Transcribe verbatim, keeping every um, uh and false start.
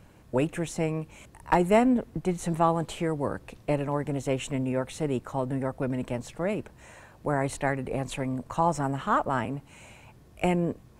waitressing. I then did some volunteer work at an organization in New York City called New York Women Against Rape, where I started answering calls on the hotline. And